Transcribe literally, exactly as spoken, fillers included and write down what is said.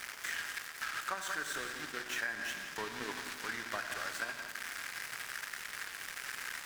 Quand est-ce que ça, you will change pour nous, pour lui battre, hein?